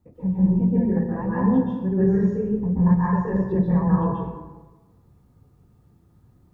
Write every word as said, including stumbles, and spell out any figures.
continue their knowledge, literacy, and access to technology.